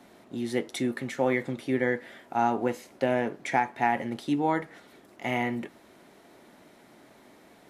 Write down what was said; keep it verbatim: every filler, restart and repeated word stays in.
use it to control your computer uh, with the trackpad and the keyboard. And